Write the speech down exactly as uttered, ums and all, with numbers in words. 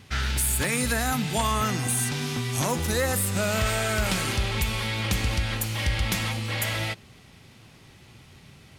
Say them once, hope it's heard.